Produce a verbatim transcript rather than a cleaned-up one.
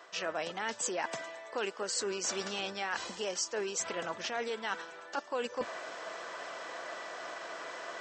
država i nacija, koliko su izvinjenja gestovi iskrenog žaljenja, a koliko